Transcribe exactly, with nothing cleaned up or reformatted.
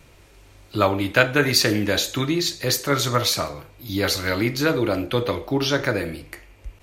La unitat de disseny d'estudis és transversal i es realitza durant tot el curs acadèmic.